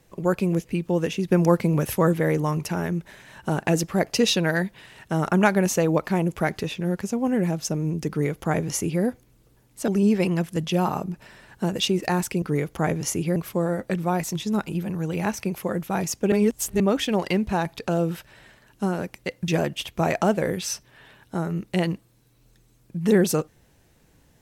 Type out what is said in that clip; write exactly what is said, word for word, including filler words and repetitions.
working with people that she's been working with for a very long time. Uh, as a practitioner, uh, I'm not going to say what kind of practitioner because I want her to have some degree of privacy here. So leaving of the job, uh, that she's asking degree of privacy here for advice, and she's not even really asking for advice, but I mean, it's the emotional impact of uh, judged by others. Um, and there's a